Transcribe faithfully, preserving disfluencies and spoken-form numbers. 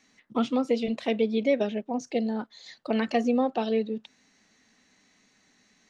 Franchement, c'est une très belle idée. Bah, je pense qu'on a qu'on a quasiment parlé de